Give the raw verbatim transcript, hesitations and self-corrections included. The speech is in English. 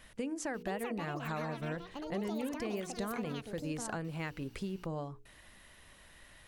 Things are better now, however, and a new day is dawning for these unhappy people.